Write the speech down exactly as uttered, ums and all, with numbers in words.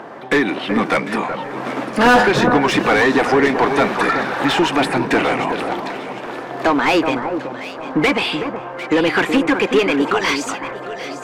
Él, no tanto. Casi como si para ella fuera importante. Eso es bastante raro. Toma, Aiden. Bebe. Lo mejorcito que tiene Nicolás.